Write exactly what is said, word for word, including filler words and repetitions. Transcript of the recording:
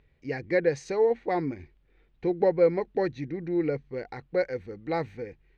yeage ɖe sewɔƒea me togbɔ be mekpɔ dziɖuɖu le ƒe akpe eve blaeve